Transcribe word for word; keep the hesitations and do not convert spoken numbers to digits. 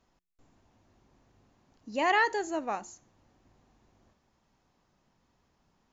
я рада за вас